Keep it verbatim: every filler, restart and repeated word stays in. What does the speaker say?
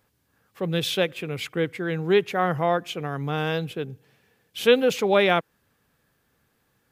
from this section of Scripture. Enrich our hearts and our minds, and send us away, I